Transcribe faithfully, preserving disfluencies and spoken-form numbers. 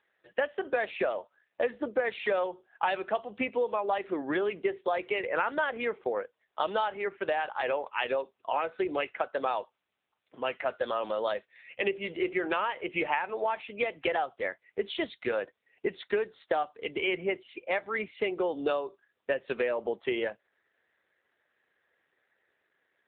That's the best show. It's the best show. I have a couple people in my life who really dislike it, and I'm not here for it. I'm not here for that. I don't. I don't. Honestly, might cut them out. Might cut them out of my life. And if you if you're not, if you haven't watched it yet, get out there. It's just good. It's good stuff. It it hits every single note that's available to you.